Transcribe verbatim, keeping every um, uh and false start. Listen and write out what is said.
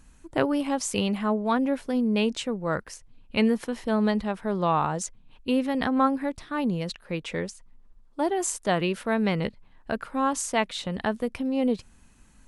that we have seen how wonderfully nature works in the fulfillment of her laws, even among her tiniest creatures, let us study for a minute a cross-section of the community.